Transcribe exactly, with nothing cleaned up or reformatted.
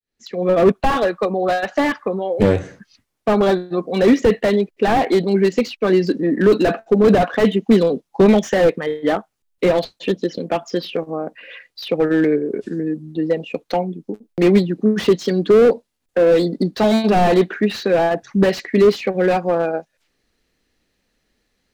si on va autre part, comment on va faire, comment on... Ouais. Enfin bref, donc on a eu cette panique-là, et donc je sais que sur les, la promo d'après, du coup, ils ont commencé avec Maya, et ensuite ils sont partis sur, euh, sur le, le deuxième sur Tank, du coup. Mais oui, du coup, chez Timto, euh, ils, ils tendent à aller plus, à tout basculer sur leur, euh,